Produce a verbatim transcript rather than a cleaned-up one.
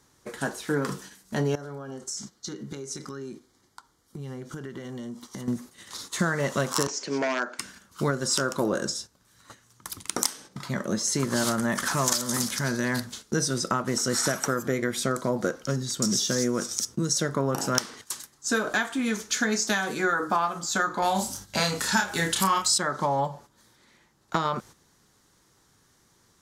cut through, and the other one, it's basically, you know, you put it in and, and turn it like this to mark where the circle is. You can't really see that on that color. Let me try there. This was obviously set for a bigger circle, but I just wanted to show you what the circle looks like. So after you've traced out your bottom circle and cut your top circle, um,